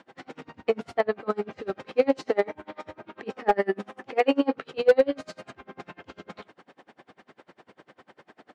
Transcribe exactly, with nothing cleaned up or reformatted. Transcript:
instead of going to a piercer, because getting it pierced